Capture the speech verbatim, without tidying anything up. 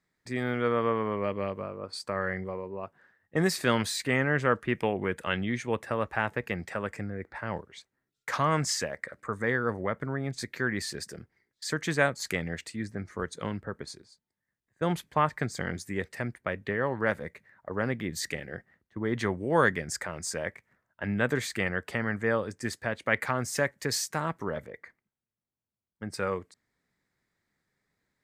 Blah, blah, blah, blah, blah, blah, blah, blah, starring blah, blah, blah. In this film, scanners are people with unusual telepathic and telekinetic powers. CONSEC, a purveyor of weaponry and security system, searches out scanners to use them for its own purposes. The film's plot concerns the attempt by Daryl Revick, a renegade scanner, to wage a war against CONSEC. Another scanner, Cameron Vale, is dispatched by CONSEC to stop Revick. And so